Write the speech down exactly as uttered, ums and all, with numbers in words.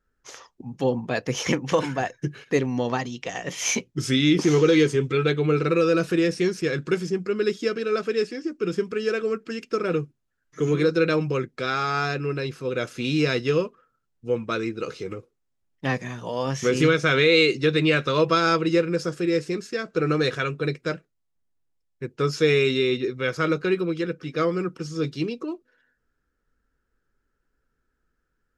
Bomba, te- bomba termobárica. Sí. Sí, sí, me acuerdo que yo siempre era como el raro de la feria de ciencias. El profe siempre me elegía para ir a la feria de ciencias, pero siempre yo era como el proyecto raro. Como que el otro era un volcán, una infografía, yo, bomba de hidrógeno. La cagó, Me encima de sí. esa vez, yo tenía todo para brillar en esa feria de ciencias, pero no me dejaron conectar. Entonces, eh, yo- me pasaban los cables y como que ya le explicaba menos el proceso químico.